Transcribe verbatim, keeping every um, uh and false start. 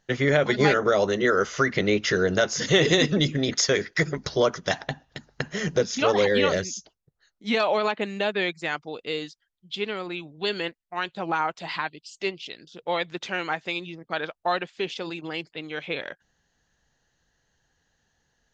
If you have a Well, my unibrow, then you're a freak of nature, and that's you need to pluck that. That's you don't you don't hilarious. yeah, or like another example is generally women aren't allowed to have extensions, or the term I think I'm using quite is artificially lengthen your hair.